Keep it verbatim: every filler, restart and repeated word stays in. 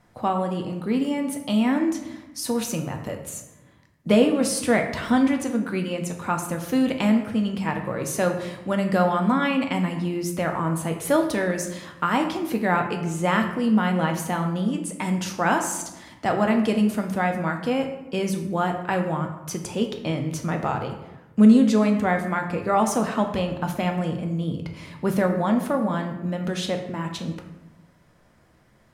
quality ingredients, and sourcing methods. They restrict hundreds of ingredients across their food and cleaning categories. So when I go online and I use their on-site filters, I can figure out exactly my lifestyle needs and trust that what I'm getting from Thrive Market is what I want to take into my body. When you join Thrive Market, you're also helping a family in need with their one-for-one membership matching